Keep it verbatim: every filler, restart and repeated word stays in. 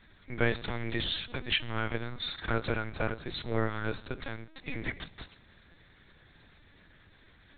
Based on this additional evidence, Helter and Tarsis were arrested and indicted.